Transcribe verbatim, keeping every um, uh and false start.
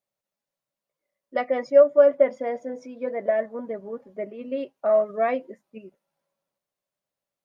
La canción fue el tercer sencillo del álbum debut de Lily, Alright Still.